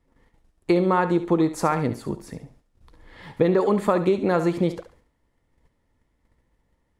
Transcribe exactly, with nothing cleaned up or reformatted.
Immer die Polizei hinzuziehen. Wenn der Unfallgegner sich nicht